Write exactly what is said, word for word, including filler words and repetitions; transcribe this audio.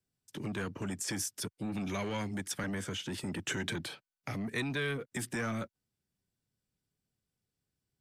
und der Polizist Ruben Lauer mit zwei Messerstichen getötet. Am Ende ist der